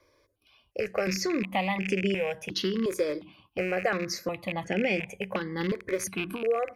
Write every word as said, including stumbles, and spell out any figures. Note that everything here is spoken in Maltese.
Il-konsum tal-antibiotiċi niżel imma dawn sfortunatament ikollna nippreskrivuhom